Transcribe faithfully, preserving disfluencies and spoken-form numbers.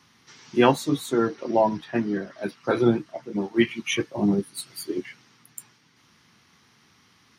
He also served a long tenure as president of the Norwegian Shipowners' Association.